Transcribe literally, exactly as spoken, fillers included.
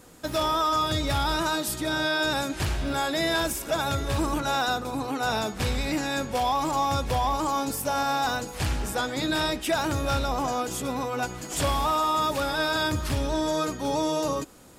عشقم نلی اسخر رونا رونا بیه با بام سر زمین کربلا شولا شاوم کور بود